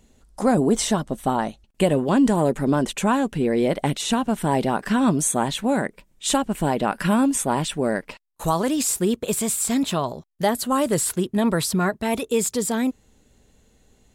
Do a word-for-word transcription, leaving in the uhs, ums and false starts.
grow with Shopify. Get a one dollar per month trial period at shopify.com slash work. Shopify.com slash work. Quality sleep is essential. That's why the Sleep Number Smart Bed is designed